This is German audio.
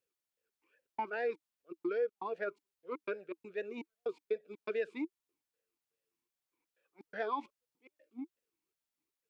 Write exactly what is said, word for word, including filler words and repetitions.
weiß und Löwen aufhört zu brüllen, werden wir nie herausfinden, wer wir sind. Und hör auf zu beten,